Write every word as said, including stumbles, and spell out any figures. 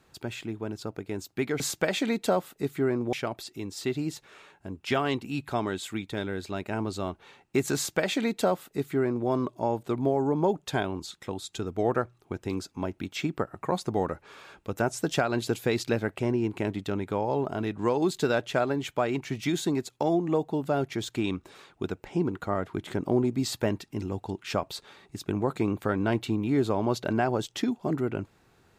especially when it's up against bigger. Especially tough if you're in shops in cities and giant e-commerce retailers like Amazon. It's especially tough if you're in one of the more remote towns close to the border, where things might be cheaper across the border. But that's the challenge that faced Letterkenny in County Donegal, and it rose to that challenge by introducing its own local voucher scheme with a payment card which can only be spent in local shops. It's been working for nineteen years almost, and now has two hundred